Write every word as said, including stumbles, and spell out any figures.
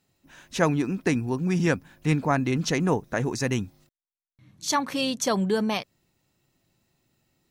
trong những tình huống nguy hiểm liên quan đến cháy nổ tại hộ gia đình. Trong khi chồng đưa mẹ